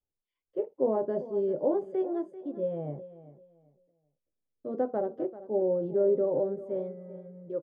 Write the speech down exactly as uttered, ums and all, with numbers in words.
結構私、温泉が好きで、そう、だから結構いろいろ温泉旅